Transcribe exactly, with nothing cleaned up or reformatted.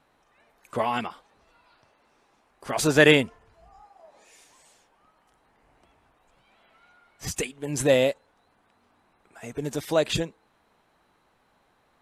Grimer crosses it in. Steedman's there. Maybe a deflection.